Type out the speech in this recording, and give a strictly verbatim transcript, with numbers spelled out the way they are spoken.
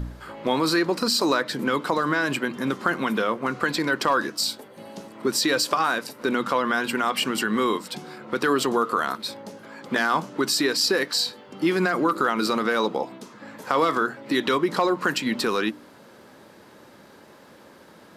One was able to select no color management in the print window when printing their targets. With C S five, the no color management option was removed, but there was a workaround. Now, with C S six, even that workaround is unavailable. However, the Adobe Color Printer utility